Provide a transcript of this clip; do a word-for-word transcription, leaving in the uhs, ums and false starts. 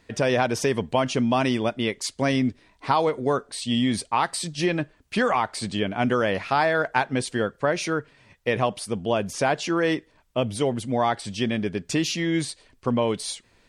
I tell you how to save a bunch of money. Let me explain how it works. You use oxygen, pure oxygen, under a higher atmospheric pressure. It helps the blood saturate, absorbs more oxygen into the tissues, promotes